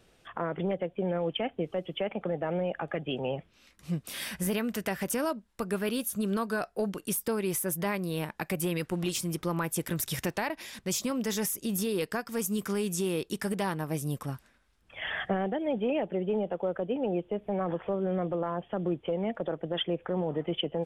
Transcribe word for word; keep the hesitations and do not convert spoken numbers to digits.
принять активное участие и стать участниками данной академии. Зарема Тата, хотела поговорить немного об истории создания Академии публичной дипломатии крымских татар. Начнем даже с идеи. Как возникла идея и когда она возникла? Данная идея о проведении такой академии, естественно, обусловлена была событиями, которые произошли в Крыму в две тысячи